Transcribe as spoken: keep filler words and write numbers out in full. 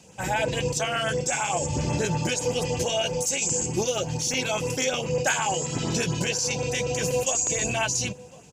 I had it turned out. This bitch was petite. Look, she done filled out. This bitch, she thick as fucking now she